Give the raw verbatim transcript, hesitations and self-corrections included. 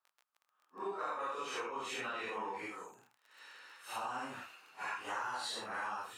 Luka proto šel oči nad jeho logikou. Fajn, tak já jsem rád,